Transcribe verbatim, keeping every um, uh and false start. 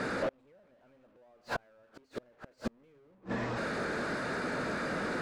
Here I'm in the blogs hierarchy, so when I press new,